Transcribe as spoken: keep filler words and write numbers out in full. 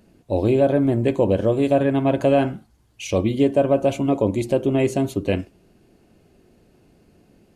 Hogeigarren mendeko berrogeigarren hamarkadan, Sobietar Batasuna konkistatu nahi izan zuten.